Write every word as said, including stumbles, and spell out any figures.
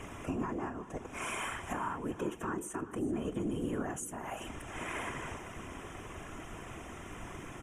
thing I know, but uh, we did find something made in the U S A.